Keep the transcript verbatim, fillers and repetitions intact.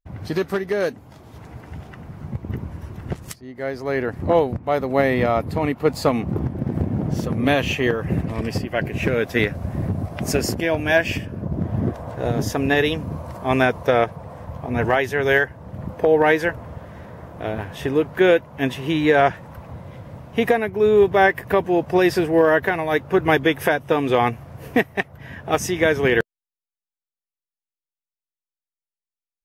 She did pretty good. See you guys later. Oh, by the way, uh, Tony put some some mesh here. Let me see if I can show it to you. It's a scale mesh, uh, some netting on that uh, on the riser there, pole riser. Uh, she looked good, and he uh, he kind of glued back a couple of places where I kind of like put my big fat thumbs on. I'll see you guys later.